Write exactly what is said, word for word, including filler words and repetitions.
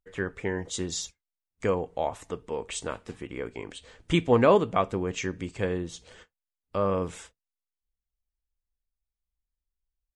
character appearances go off the books, not the video games. People know about The Witcher because of